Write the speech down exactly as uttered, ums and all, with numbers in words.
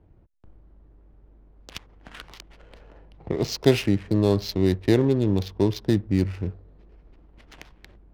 Скажи финансовые термины Московской биржи.